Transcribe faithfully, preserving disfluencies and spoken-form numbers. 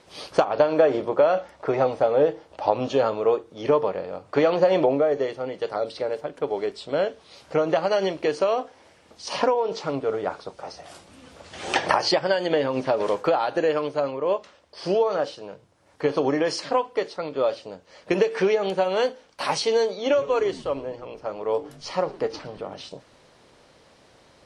그래서 아담과 이브가 그 형상을 범죄함으로 잃어버려요. 그 형상이 뭔가에 대해서는 이제 다음 시간에 살펴보겠지만, 그런데 하나님께서 새로운 창조를 약속하세요. 다시 하나님의 형상으로, 그 아들의 형상으로 구원하시는, 그래서 우리를 새롭게 창조하시는, 근데 그 형상은 다시는 잃어버릴 수 없는 형상으로 새롭게 창조하시는.